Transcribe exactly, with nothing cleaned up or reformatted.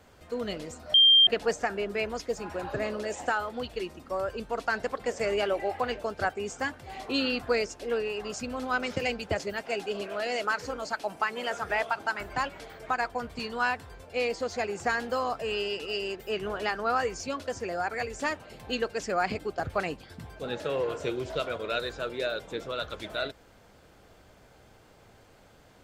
túneles, que pues también vemos que se encuentra en un estado muy crítico, importante porque se dialogó con el contratista y pues lo, hicimos nuevamente la invitación a que el diecinueve de marzo nos acompañe en la Asamblea Departamental para continuar eh, socializando eh, eh, el, la nueva edición que se le va a realizar y lo que se va a ejecutar con ella. Con esto se busca mejorar esa vía de acceso a la capital.